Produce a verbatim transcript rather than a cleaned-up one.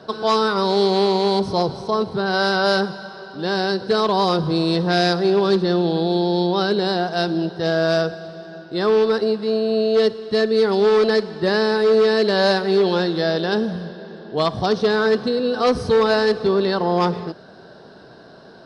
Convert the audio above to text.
قاعا صفصفا لا ترى فيها عوجا ولا أمتا يومئذ يتبعون الداعي لا عوج له وخشعت الأصوات للرحمن